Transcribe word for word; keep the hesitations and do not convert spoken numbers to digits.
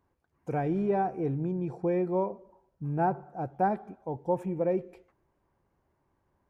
Traía el minijuego Nat Attack o Coffee Break.